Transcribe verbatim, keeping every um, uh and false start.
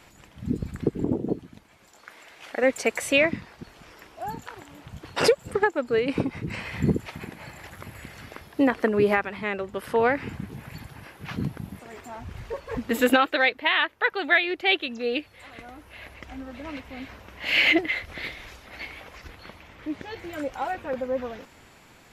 Are there ticks here? Uh, probably. Probably. Nothing we haven't handled before. The right path. This is not the right path. Brooklyn, where are you taking me? I don't know. I've never been on this one. We should be on the other side of the river.